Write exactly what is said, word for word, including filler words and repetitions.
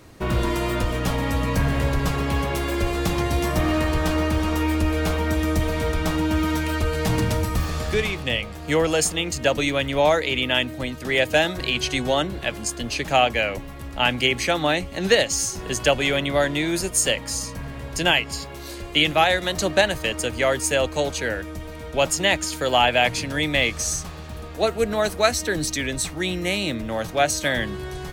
Good evening. You're listening to W N U R eighty-nine point three F M, H D one, Evanston, Chicago. I'm Gabe Shumway, and this is W N U R News at six. Tonight, the environmental benefits of yard sale culture. What's next for live-action remakes? What would Northwestern students rename Northwestern?